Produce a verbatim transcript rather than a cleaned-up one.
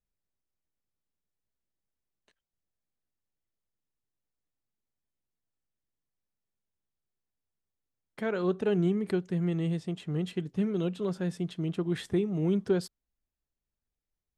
Cara, outro anime que eu terminei recentemente, que ele terminou de lançar recentemente, eu gostei muito, é